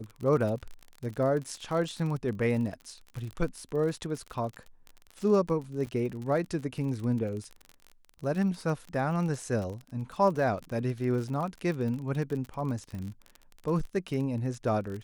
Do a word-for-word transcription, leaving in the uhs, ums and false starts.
rode up, the guards charged him with their bayonets, but he put spurs to his cock, flew up over the gate right to the king's windows, let himself down on the sill, and called out that if he was not given what had been promised him, both the king and his daughters